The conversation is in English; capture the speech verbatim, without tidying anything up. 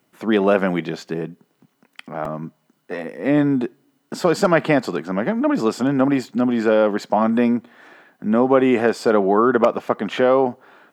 three eleven we just did. Um, and so I semi-canceled it because I'm like, nobody's listening. Nobody's nobody's uh, responding. Nobody has said a word about the fucking show.